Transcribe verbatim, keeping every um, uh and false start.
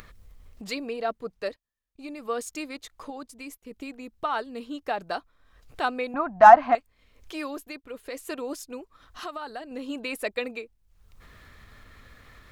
ਜੇ ਮੇਰਾ ਪੁੱਤਰ ਯੂਨੀਵਰਸਿਟੀ ਵਿੱਚ ਖੋਜ ਦੀ ਸਥਿਤੀ ਦੀ ਭਾਲ ਨਹੀਂ ਕਰਦਾ, ਤਾਂ ਮੈਨੂੰ ਡਰ ਹੈ ਕੀ ਉਸ ਦੇ ਪ੍ਰੋਫੈਸਰ ਉਸ ਨੂੰ ਹਵਾਲਾ ਨਹੀਂ ਦੇ ਸਕਣਗੇ।